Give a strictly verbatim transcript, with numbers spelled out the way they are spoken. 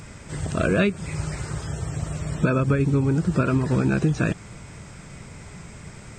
Alright. Bababayin ko muna to para makuha natin sayang.